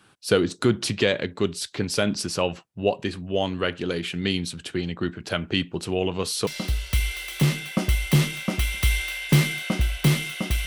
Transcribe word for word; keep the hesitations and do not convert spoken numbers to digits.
So it's good to get a good consensus of what this one regulation means between a group of ten people to all of us. So